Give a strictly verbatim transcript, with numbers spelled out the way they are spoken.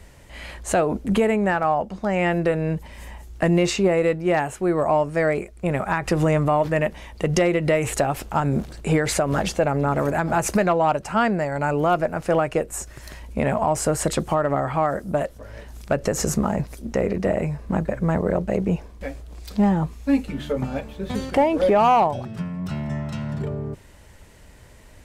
So getting that all planned and initiated, yes, we were all very, you know, actively involved in it. The day-to-day stuff, I'm here so much that I'm not over there. I spend a lot of time there, and I love it, and I feel like it's, you know, also such a part of our heart. But, right. but this is my day-to-day, my my real baby. Okay. Yeah. Thank you so much. This is Thank y'all.